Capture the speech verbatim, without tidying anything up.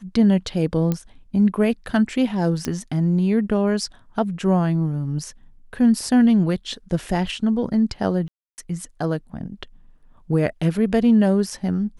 dinner tables in great country houses and near doors of drawing rooms, concerning which the fashionable intelligence is eloquent, where everybody knows him